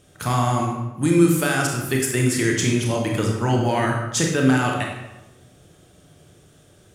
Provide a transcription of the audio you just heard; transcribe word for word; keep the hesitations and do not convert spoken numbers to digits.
calm. We move fast and fix things here at Changelog because of Rollbar. Check them out at